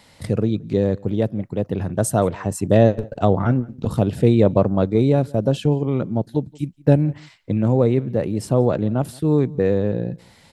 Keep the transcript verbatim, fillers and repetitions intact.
خريج كليات من كليات الهندسة والحاسبات أو عنده خلفية برمجية، فده شغل مطلوب جدا إن هو يبدأ يسوق لنفسه ب-